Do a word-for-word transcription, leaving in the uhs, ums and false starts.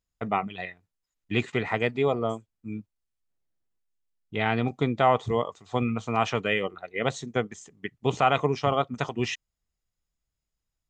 بحب اعملها يعني. ليك في الحاجات دي ولا؟ مم. يعني ممكن تقعد في الو- في الفندق مثلا عشر دقايق ولا حاجه، بس انت بس- بتبص عليها كل شويه لغايه ما تاخد وش.